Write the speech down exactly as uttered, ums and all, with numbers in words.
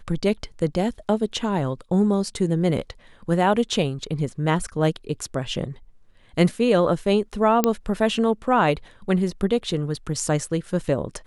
predict the death of a child almost to the minute without a change in his mask-like expression, and feel a faint throb of professional pride when his prediction was precisely fulfilled.